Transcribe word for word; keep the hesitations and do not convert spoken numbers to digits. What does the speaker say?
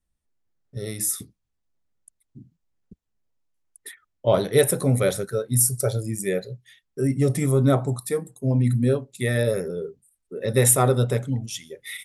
É isso. Olha, essa conversa, que- isso que estás a dizer, eu tive há pouco tempo com um amigo meu que é, é dessa área da tecnologia.